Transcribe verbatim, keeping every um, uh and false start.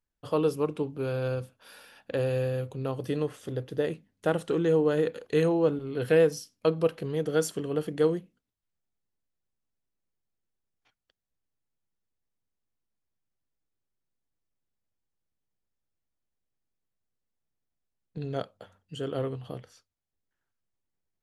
خالص برضو ب... آه كنا واخدينه في الابتدائي. تعرف تقول لي هو ايه إيه هو الغاز، اكبر كمية غاز في الغلاف الجوي؟ لا، مش الارجون خالص.